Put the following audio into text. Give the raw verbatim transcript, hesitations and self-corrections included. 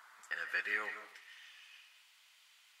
in a video.